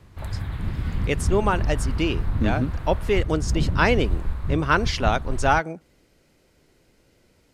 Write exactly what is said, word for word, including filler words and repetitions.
Jetzt nur mal als Idee, mhm. ja, ob wir uns nicht einigen im Handschlag und sagen,